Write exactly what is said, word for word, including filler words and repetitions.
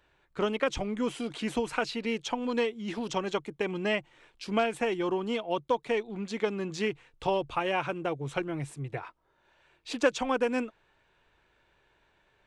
그러니까 정 교수 기소 사실이 청문회 이후 전해졌기 때문에 주말 새 여론이 어떻게 움직였는지 더 봐야 한다고 설명했습니다. 실제 청와대는